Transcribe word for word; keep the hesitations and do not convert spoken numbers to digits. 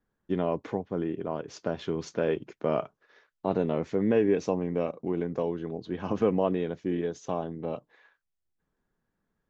you know, a properly like special steak. But I don't know, for maybe it's something that we'll indulge in once we have the money in a few years' time. But